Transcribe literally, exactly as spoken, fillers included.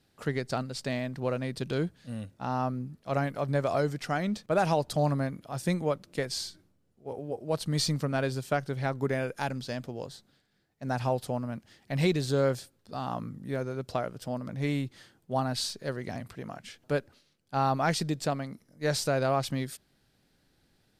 cricket to understand what I need to do. Mm. Um, I don't. I've never overtrained, but that whole tournament, I think what gets what, what's missing from that is the fact of how good Adam Zampa was in that whole tournament, and he deserved, um, you know, the, the player of the tournament. He won us every game pretty much. But um, I actually did something yesterday that asked me if